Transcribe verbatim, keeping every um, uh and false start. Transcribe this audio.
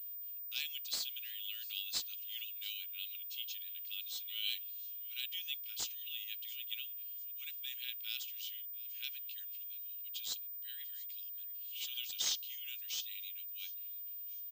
I went to seminary and learned all this stuff. You don't know it, and I'm going to teach it in a condescending way. But I do think pastorally, you have to go, you know, what if they've had pastors who haven't cared for them well, which is very, very common. So there's a skewed understanding of what